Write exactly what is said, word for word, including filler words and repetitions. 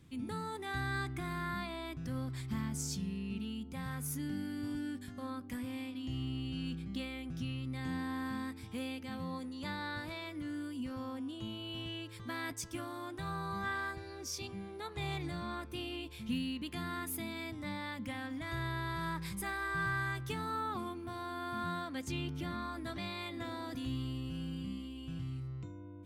の中へと走り出す。おかえり、元気な笑顔に会えるように、街角の安心のメロディー響かせながら、さあ今日も街角のメロディー